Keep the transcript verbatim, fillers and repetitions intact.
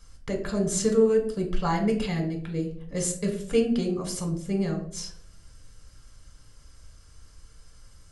that considerate reply mechanically, as if thinking of something else.